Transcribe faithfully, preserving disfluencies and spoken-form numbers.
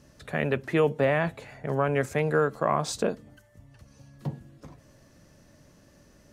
kind of peel back and run your finger across it.